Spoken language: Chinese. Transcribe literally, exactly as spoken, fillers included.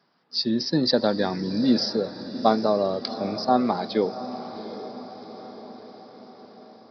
其剩下的两名力士搬到了桐山马厩。